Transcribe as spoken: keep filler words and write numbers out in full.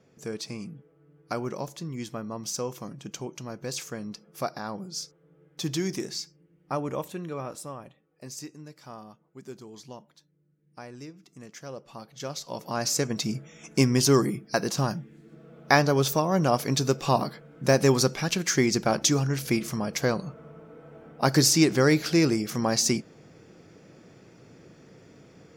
thirteen. I would often use my mum's cell phone to talk to my best friend for hours. To do this, I would often go outside and sit in the car with the doors locked. I lived in a trailer park just off I seventy in Missouri at the time, and I was far enough into the park that there was a patch of trees about two hundred feet from my trailer. I could see it very clearly from my seat.